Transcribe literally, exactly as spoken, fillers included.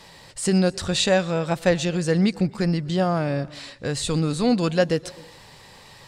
C'est notre cher Raphaël Jérusalemi qu'on connaît bien euh, euh, sur nos ondes, au-delà d'être